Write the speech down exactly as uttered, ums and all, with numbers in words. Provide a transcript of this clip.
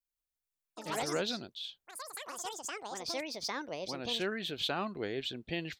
It's a resonance. When a series of sound waves. When a series of sound waves. When a series of sound waves impinge